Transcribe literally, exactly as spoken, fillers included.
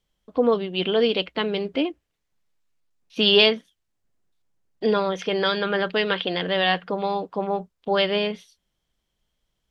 como vivirlo directamente, sí es, no, es que no, no me lo puedo imaginar de verdad cómo, cómo puedes